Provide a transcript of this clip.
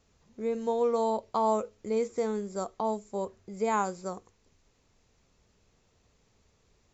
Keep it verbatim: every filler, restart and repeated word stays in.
removal or license of theirs.